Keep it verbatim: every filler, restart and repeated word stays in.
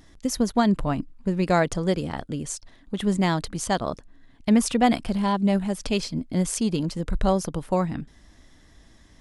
This was one point, with regard to Lydia at least, which was now to be settled, and Mister Bennet could have no hesitation in acceding to the proposal before him.